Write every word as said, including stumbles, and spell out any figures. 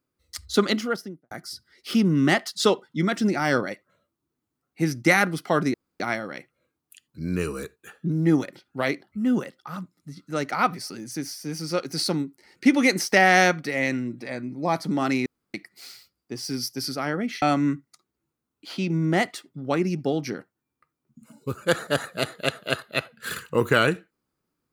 Some interesting facts. He met, so you mentioned the I R A. His dad was part of the I R A. Knew it. Knew it, right? Knew it. Um, like, obviously, this is, this is, a, this is some people getting stabbed and, and lots of money. Like, this is, this is I R A. Um, he met Whitey Bulger. Okay.